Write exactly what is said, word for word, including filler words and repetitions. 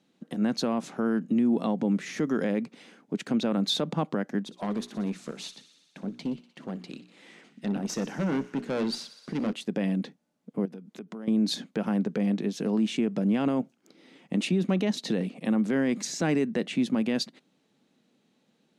and that's off her new album Sugar Egg, which comes out on Sub Pop Records August twenty-first, twenty twenty. And I said her because pretty much the band, or the, the brains behind the band, is Alicia Bagnano, and she is my guest today, and I'm very excited that she's my guest.